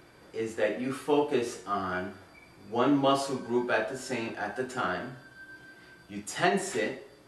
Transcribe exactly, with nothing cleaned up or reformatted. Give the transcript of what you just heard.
is that you focus on one muscle group at the same at the time. You tense it